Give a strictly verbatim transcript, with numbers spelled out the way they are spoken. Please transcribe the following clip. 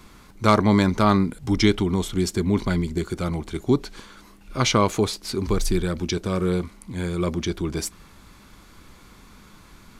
dar momentan bugetul nostru este mult mai mic decât anul trecut. Așa a fost împărțirea bugetară la bugetul de stat.